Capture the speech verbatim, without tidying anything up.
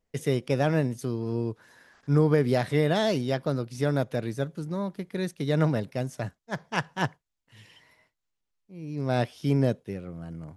se quedaron en su nube viajera y ya cuando quisieron aterrizar, pues no, ¿qué crees que ya no me alcanza? Imagínate, hermano.